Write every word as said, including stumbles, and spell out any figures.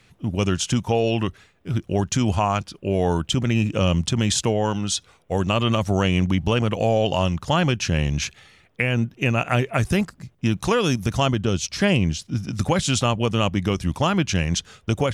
whether it's too cold or, or too hot or too many um, too many storms or not enough rain. We blame it all on climate change. And and I, I think you know, clearly the climate does change. The question is not whether or not we go through climate change. The question